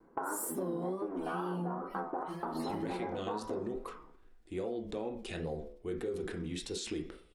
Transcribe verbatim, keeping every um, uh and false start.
He recognised the nook, the old dog kennel where Govicum used to sleep.